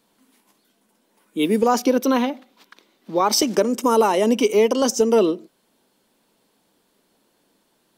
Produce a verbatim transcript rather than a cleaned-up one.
AB BLAS की रचना है। वार्षिक ग्रंथमाला यानी कि एटलस जनरल